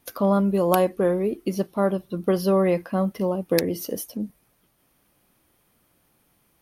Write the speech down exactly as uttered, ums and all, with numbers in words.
The Columbia Library is a part of the Brazoria County Library System.